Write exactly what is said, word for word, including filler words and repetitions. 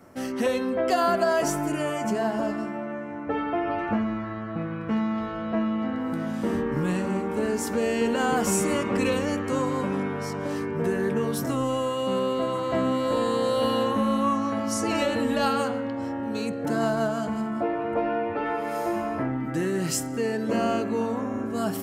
En cada estrella me desvela secretos de los dos, y en la mitad de este lago vacío